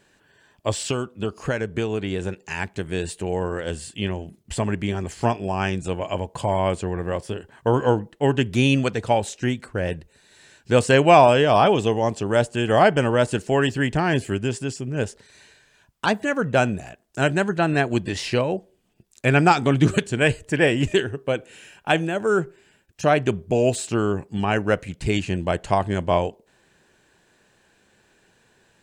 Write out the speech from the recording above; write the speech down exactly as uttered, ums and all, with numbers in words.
assert their credibility as an activist or as, you know, somebody being on the front lines of a, of a cause or whatever else, or, or, or to gain what they call street cred. They'll say, well, yeah, I was once arrested, or I've been arrested forty-three times for this, this, and this. I've never done that. And I've never done that with this show. And I'm not going to do it today, today either. But I've never tried to bolster my reputation by talking about